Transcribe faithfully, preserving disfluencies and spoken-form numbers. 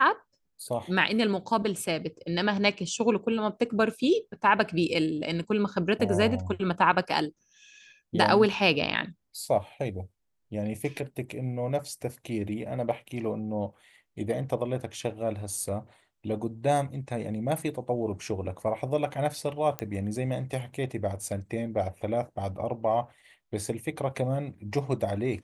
صح. مع ان المقابل ثابت، انما هناك الشغل كل ما بتكبر فيه تعبك بيقل، لان كل ما خبرتك زادت اه كل ما تعبك قل. ده يعني اول حاجة يعني. صح، حلو. يعني فكرتك انه نفس تفكيري، انا بحكي له انه اذا انت ضليتك شغال هسه لقدام، انت يعني ما في تطور بشغلك، فراح تضلك على نفس الراتب، يعني زي ما انت حكيتي بعد سنتين، بعد ثلاث، بعد اربعة. بس الفكرة كمان جهد عليك،